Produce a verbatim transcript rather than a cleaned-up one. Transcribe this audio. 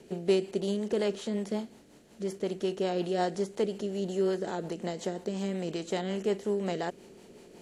बेहतरीन कलेक्शंस हैं। जिस तरीके के आइडियाज़, जिस तरह की वीडियोस आप देखना चाहते हैं मेरे चैनल के थ्रू मैं ला